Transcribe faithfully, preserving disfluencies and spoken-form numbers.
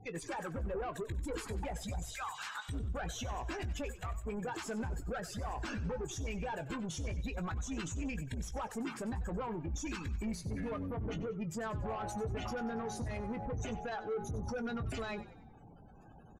Get a shadow in the love with the disco, yes, yes, y'all. I eat fresh, y'all. Cake up and got some nice breasts, y'all. But if she ain't got a booty, she ain't getting my cheese. We need to do squats and eat some macaroni and cheese. East New York from the Boogie Down Bronx with the criminal slang. We put some fat words in criminal slang.